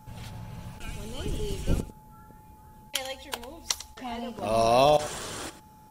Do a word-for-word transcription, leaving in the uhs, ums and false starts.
When they leave, I liked your moves. Oh.